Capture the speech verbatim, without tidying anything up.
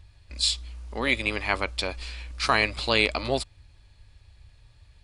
Or you can even have it uh, try and play a multiple